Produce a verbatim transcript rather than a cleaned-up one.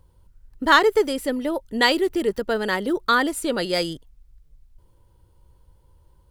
భారతదేశంలో నైరుతి రుతుపవనాలు ఆలస్యమయ్యాయి.